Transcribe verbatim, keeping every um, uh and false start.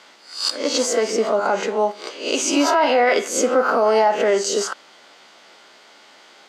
It just makes me feel comfortable. Excuse my hair, it's super curly after it's just